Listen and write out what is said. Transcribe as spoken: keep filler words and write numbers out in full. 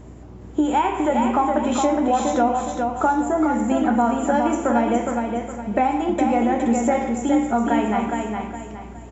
He adds that the competition watchdog's concern has been about service providers banding together to set themes or guidelines.